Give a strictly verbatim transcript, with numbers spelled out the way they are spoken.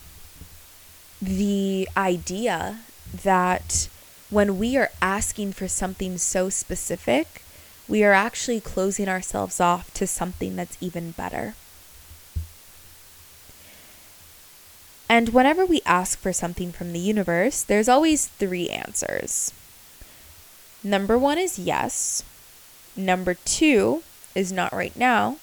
the idea that when we are asking for something so specific, we are actually closing ourselves off to something that's even better. And whenever we ask for something from the universe, there's always three answers. Number one is yes. Number two is not right now.